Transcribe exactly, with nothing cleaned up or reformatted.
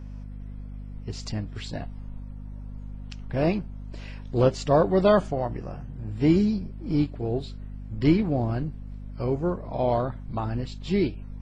is ten percent. Okay? Let's start with our formula. V equals D one over R minus G.